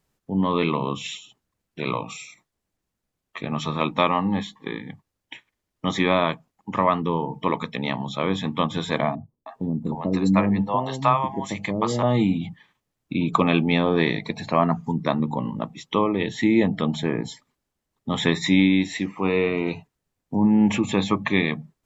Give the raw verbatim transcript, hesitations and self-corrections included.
uno de los de los que nos asaltaron, este, nos iba robando todo lo que teníamos, ¿sabes? Entonces era como entre estar viendo dónde estábamos y qué pasaba y, y con el miedo de que te estaban apuntando con una pistola y así, entonces, no sé si, si fue un suceso que